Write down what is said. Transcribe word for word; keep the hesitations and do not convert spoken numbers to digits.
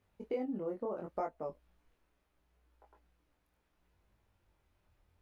Repiten luego el parto.